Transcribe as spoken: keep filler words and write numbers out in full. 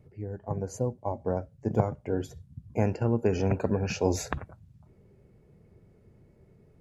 appeared on the soap opera "The Doctors" and television commercials.